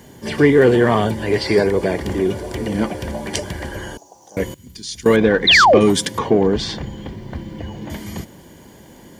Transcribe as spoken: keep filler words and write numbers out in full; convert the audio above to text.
Three earlier on, I guess you gotta go back and do. Yeah. Destroy their exposed cores.